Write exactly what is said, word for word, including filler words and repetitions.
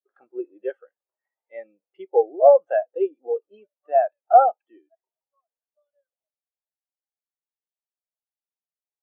completely different. And people love that. They will eat that up, dude.